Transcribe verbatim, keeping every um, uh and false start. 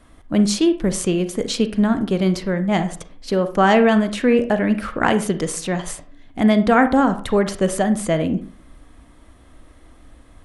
When she perceives that she cannot get into her nest, she will fly around the tree uttering cries of distress, and then dart off towards the sun setting.